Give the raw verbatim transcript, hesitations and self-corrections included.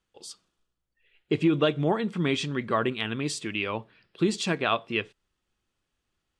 If you would like more information regarding Anime Studio, please check out the